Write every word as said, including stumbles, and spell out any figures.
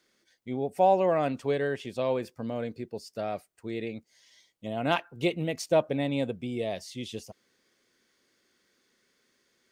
You will follow her on Twitter. She's always promoting people's stuff, tweeting, you know, not getting mixed up in any of the B S. She's just